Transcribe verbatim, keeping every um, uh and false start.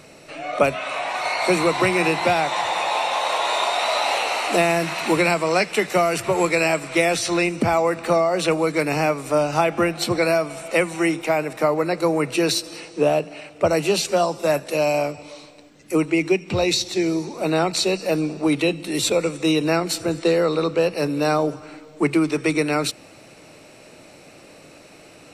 but because we're bringing it back. And we're going to have electric cars, but we're going to have gasoline-powered cars, and we're going to have uh, hybrids. We're going to have every kind of car. We're not going with just that. But I just felt that uh, it would be a good place to announce it, and we did sort of the announcement there a little bit, and now we do the big announcement.